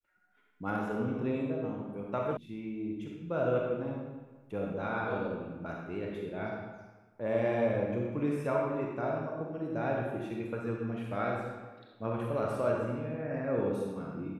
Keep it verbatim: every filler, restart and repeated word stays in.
Mas eu não entrei ainda não. Eu tava de tipo Barup, né? De andar Aham. e bater, atirar. É, de um policial militar numa comunidade. Eu fui- cheguei a fazer algumas fases. Mas vou te falar, sozinho é, é osso, mano.